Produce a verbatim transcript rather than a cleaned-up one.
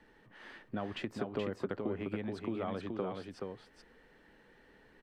naučit se naučit to jako takovou hygienickou záležitost. záležitost.